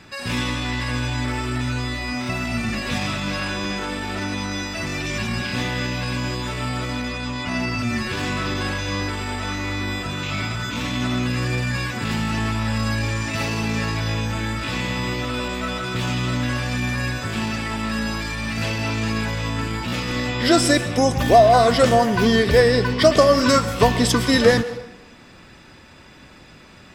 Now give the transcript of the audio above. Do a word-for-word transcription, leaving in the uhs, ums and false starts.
Je sais pourquoi je m'en irai, j'entends le vent qui souffle, il est